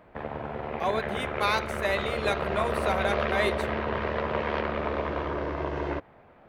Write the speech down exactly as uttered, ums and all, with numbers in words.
अवधी पाक शैली लखनउ सहरक अछि।